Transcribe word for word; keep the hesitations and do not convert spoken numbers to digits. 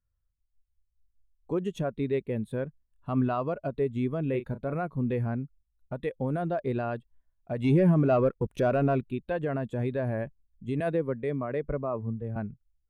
ਕੁਝ ਛਾਤੀ ਦੇ ਕੈਂਸਰ ਹਮਲਾਵਰ ਅਤੇ ਜੀਵਨ ਲਈ ਖਤਰਨਾਕ ਹੁੰਦੇ ਹਨ ਅਤੇ ਉਹਨਾਂ ਦਾ ਇਲਾਜ ਅਜਿਹੇ ਹਮਲਾਵਰ ਉਪਚਾਰਾਂ ਨਾਲ ਕੀਤਾ ਜਾਣਾ ਚਾਹੀਦਾ ਹੈ ਜਿਨ੍ਹਾਂ ਦੇ ਵੱਡੇ ਮਾੜੇ ਪ੍ਰਭਾਵ ਹੁੰਦੇ ਹਨ।